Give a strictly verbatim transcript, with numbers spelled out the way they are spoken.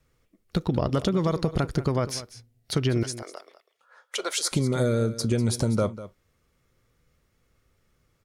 To Kuba, dlaczego warto praktykować codzienny stand-up? Przede wszystkim codzienny stand-up